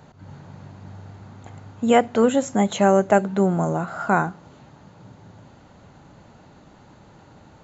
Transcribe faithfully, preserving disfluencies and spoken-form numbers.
я тоже сначала так думала ха